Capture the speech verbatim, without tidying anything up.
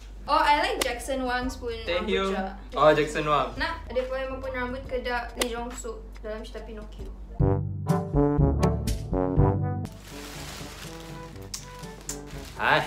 Oh, I like Jackson Wang's pun rambut siya. Oh, Jackson Wang. Nah, dia pun yang pun rambut kada Lee Jong-suk dalam cerita Pinocchio. Hai.